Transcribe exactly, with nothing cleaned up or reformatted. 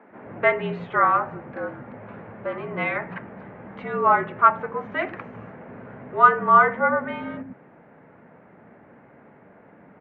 bendy straws with the bending there, two large popsicle sticks, one large rubber band,